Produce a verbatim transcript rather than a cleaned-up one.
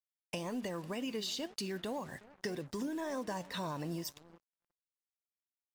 And they're ready to ship to your door. Go to Blue Nile dot com and use